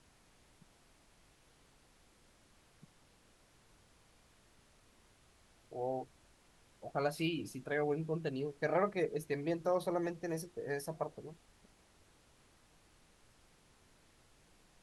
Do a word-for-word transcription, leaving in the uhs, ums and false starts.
O ojalá sí, sí traiga buen contenido. Qué raro que esté ambientado solamente en ese, en esa parte, ¿no?